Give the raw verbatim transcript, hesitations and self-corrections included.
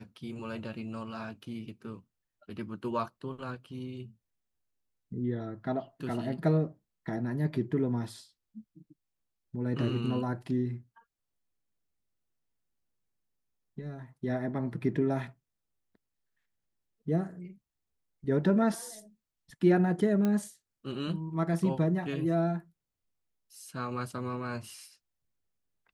lagi, mulai dari nol lagi gitu. Jadi butuh waktu lagi. Iya, kalau Itu kalau sih. Engkel kayaknya gitu loh Mas. Mulai dari nol Hmm, lagi. Ya, ya emang begitulah. Ya, ya udah Mas. Sekian aja ya Mas. mm-mm. Makasih banyak Oke, ya. sama-sama Mas.